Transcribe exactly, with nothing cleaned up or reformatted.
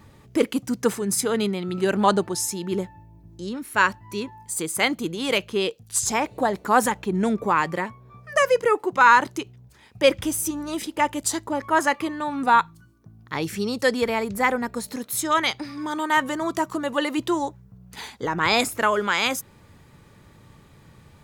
perché tutto funzioni nel miglior modo possibile. Infatti, se senti dire che c'è qualcosa che non quadra, devi preoccuparti, perché significa che c'è qualcosa che non va. Hai finito di realizzare una costruzione, ma non è venuta come volevi tu? La maestra o il maestro